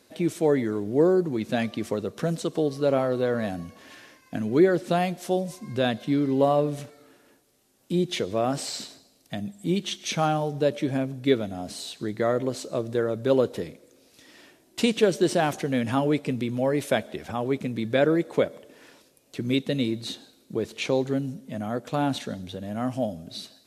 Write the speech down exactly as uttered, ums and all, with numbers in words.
Thank you for your word. We thank you for the principles that are therein. And we are thankful that you love each of us and each child that you have given us, regardless of their ability. Teach us this afternoon how we can be more effective, how we can be better equipped to meet the needs with children in our classrooms and in our homes.